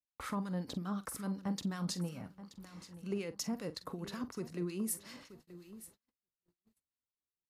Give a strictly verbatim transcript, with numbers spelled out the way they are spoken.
prominent marksman and mountaineer. Leah Tebbutt caught up with Louise